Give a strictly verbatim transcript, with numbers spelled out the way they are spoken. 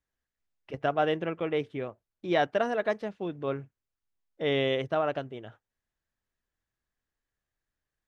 que estaba dentro del colegio, y atrás de la cancha de fútbol eh, estaba la cantina.